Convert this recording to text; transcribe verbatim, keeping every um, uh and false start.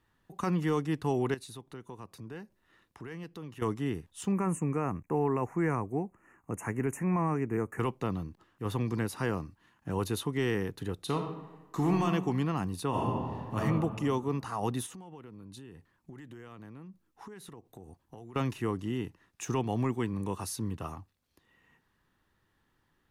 행복한 기억이 더 오래 지속될 것 같은데 불행했던 기억이 순간순간 떠올라 후회하고 어, 자기를 책망하게 되어 괴롭다는 여성분의 사연 어제 소개해드렸죠. 그분만의 고민은 아니죠. 어, 행복 기억은 다 어디 숨어버렸는지 우리 뇌 안에는 후회스럽고 억울한 기억이 주로 머물고 있는 것 같습니다.